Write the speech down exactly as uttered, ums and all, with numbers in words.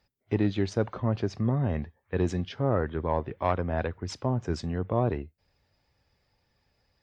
It is your subconscious mind that is in charge of all the automatic responses in your body.